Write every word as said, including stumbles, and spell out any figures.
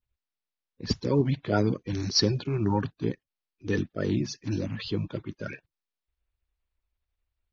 Está ubicado en el centro-norte del país en la región capital.